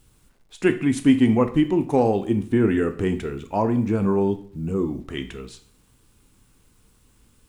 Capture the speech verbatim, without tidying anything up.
Strictly speaking, what people call inferior painters are in general no painters.